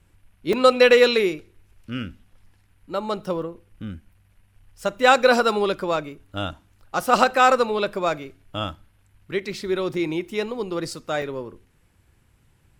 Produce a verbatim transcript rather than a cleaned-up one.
ಇನ್ನೊಂದೆಡೆಯಲ್ಲಿ ನಮ್ಮಂಥವರು ಸತ್ಯಾಗ್ರಹದ ಮೂಲಕವಾಗಿ, ಅಸಹಕಾರದ ಮೂಲಕವಾಗಿ ಬ್ರಿಟಿಷ್ ವಿರೋಧಿ ನೀತಿಯನ್ನು ಮುಂದುವರಿಸುತ್ತಾ ಇರುವವರು.